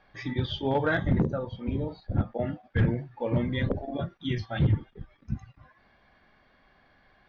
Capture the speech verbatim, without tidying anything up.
Exhibió su obra en Estados Unidos, Japón, Perú, Colombia, Cuba y España.